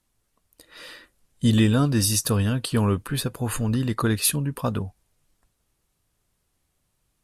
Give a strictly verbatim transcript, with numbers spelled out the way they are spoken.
Il est l'un des historiens qui ont le plus approfondi les collections du Prado.